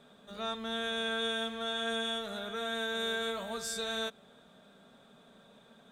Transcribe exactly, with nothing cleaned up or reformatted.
غم مهر حسین